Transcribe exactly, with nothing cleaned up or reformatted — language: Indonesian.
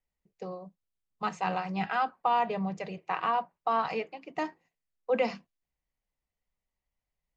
Itu. Masalahnya apa, dia mau cerita apa, akhirnya kita udah